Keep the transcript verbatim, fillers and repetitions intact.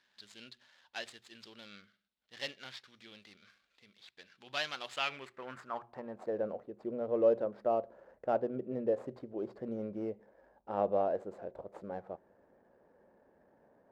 sind, als jetzt in so einem Rentnerstudio, in dem, in dem ich bin. Wobei man auch sagen muss, bei uns sind auch tendenziell dann auch jetzt jüngere Leute am Start, gerade mitten in der City, wo ich trainieren gehe, aber es ist halt trotzdem einfach